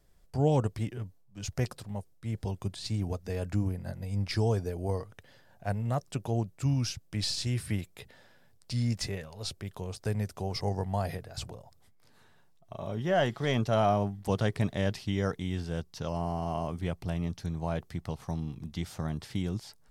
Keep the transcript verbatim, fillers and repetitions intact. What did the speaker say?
broader pe- spectrum of people could see what they are doing and enjoy their work, and not to go too specific details, because then it goes over my head as well. Uh, yeah, I agree. And uh, what I can add here is that uh, we are planning to invite people from different fields.